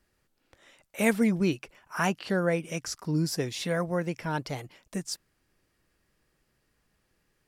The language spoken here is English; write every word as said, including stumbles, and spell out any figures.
Every week, I curate exclusive, share-worthy content that's